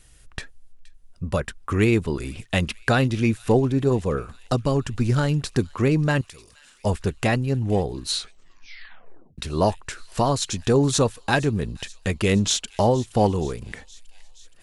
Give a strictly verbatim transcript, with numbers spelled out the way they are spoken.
but gravely and kindly folded over about behind the grey mantle of the canyon walls. It locked fast doors of adamant against all following.